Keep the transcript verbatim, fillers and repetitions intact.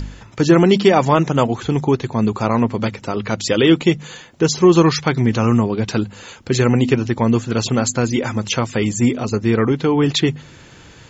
په جرمني کې افغان پناه تکواندوکارانو په بیکټال کپ سیالیو کې د سرو زرو شپږ میډالونه وګټل. په جرمني کې د تکواندو فدراسیون استازي احمد شاه فیضي ازادي راډیو ته وویل چې